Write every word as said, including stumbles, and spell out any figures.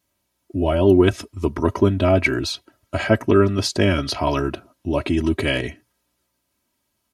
While with the Brooklyn Dodgers, a heckler in the stands hollered, "Lucky Luque".